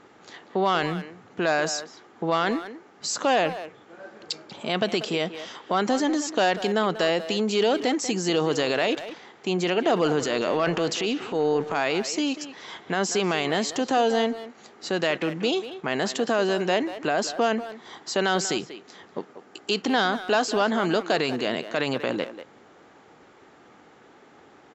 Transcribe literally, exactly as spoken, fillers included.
one plus one square. यहाँ पर देखिए वन थाउजेंड स्क्वायर कितना होता है, तीन जीरो देन सिक्स जीरो हो जाएगा, राइट, तीन जीरो का डबल हो जाएगा, one two three four five six. Now see minus two thousand, so that would be minus two thousand then plus one. So now see, इतना plus one हम लोग करेंगे करेंगे पहले।